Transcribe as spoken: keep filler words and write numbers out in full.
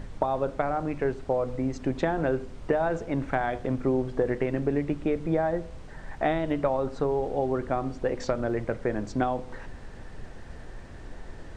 power parameters for these two channels does in fact improves the retainability K P Is, and it also overcomes the external interference. Now